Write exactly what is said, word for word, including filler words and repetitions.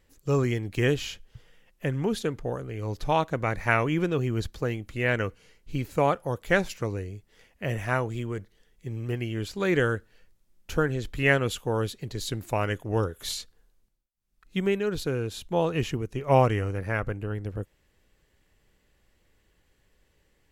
Lillian Gish. And most importantly, he'll talk about how, even though he was playing piano, he thought orchestrally, and how he would, in many years later, turn his piano scores into symphonic works. You may notice a small issue with the audio that happened during the recording.